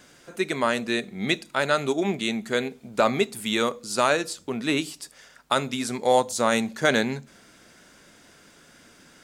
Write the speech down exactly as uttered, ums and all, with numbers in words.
der Gemeinde miteinander umgehen können, damit wir Salz und Licht an diesem Ort sein können.